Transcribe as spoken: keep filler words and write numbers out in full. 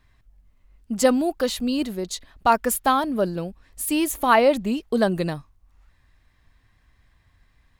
ਜੰਮੂ ਕਸ਼ਮੀਰ ਵਿੱਚ ਪਾਕਿਸਤਾਨ ਵੱਲੋਂ ਸੀਜ਼ਫਾਇਰ ਦੀ ਉਲੰਘਣਾ